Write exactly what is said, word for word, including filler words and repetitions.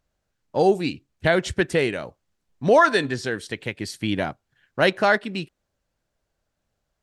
Ovi, couch potato, more than deserves to kick his feet up. Right, Clarky?